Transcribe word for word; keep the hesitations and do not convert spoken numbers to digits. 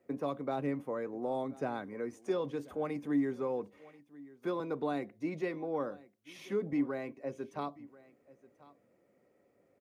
Been talking about him for a long time. You know, he's still just twenty-three years old. Fill in the blank. D J Moore should be ranked as a top